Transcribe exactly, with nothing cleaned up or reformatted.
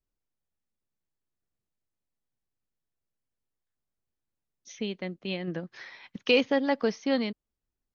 Sí, te entiendo. Es que esa es la cuestión.